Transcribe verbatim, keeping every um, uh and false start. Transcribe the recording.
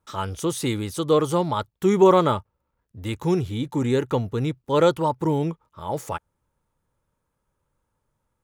हांचो सेवेचो दर्जो मात्तूय बरो ना, देखून ही कुरियर कंपनी परत वापरूंक हांव फाट.